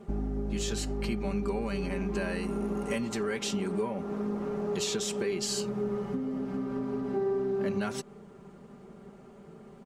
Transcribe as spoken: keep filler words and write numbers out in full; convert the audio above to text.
You just keep on going, and uh, any direction you go, it's just space and nothing.